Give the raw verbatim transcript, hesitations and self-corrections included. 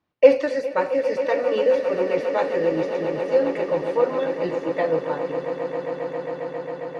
Estos espacios están unidos por un espacio de distribución que conforman el citado patio.